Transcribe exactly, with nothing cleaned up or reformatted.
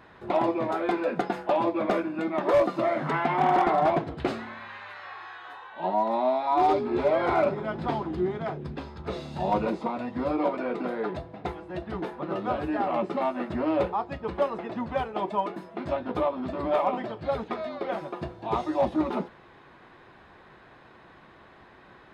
All the ladies, all the ladies in the house say hi. Oh, yeah. You hear that, Tony? You hear that? Oh, they're sounding good over there, Dave. Yes, they do. But the, the ladies are sounding good. I think the fellas can do better, though, Tony. You think the fellas can do better? I think the fellas can do better. All right, we're going to see what the...